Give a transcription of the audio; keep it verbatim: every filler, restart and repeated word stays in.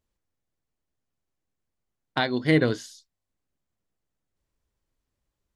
Agujeros.